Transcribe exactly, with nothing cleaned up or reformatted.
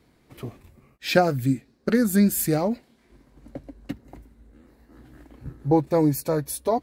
Chave presencial. Botão Start Stop.